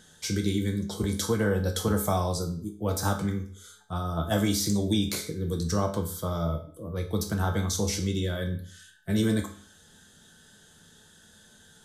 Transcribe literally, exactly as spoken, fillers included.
social media, even including Twitter and the Twitter files and what's happening uh, every single week with the drop of uh, like what's been happening on social media and and even the